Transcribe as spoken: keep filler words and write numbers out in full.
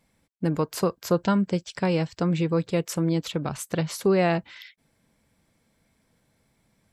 Nebo co, co tam teďka je v tom životě, co mě třeba stresuje,